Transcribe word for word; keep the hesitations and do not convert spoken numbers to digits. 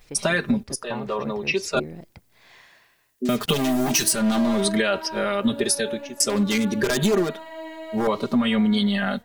ставит, мы постоянно должны учиться. Кто учится, на мой взгляд, но перестает учиться, он деградирует. Вот, это мое мнение.